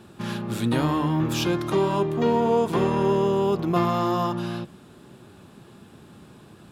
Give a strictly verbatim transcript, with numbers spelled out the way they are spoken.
V ňom všetko pôvod má,